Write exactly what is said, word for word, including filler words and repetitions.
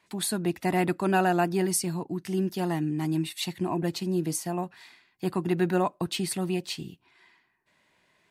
Působy, které dokonale ladily s jeho útlým tělem, na němž všechno oblečení viselo, jako kdyby bylo o číslo větší.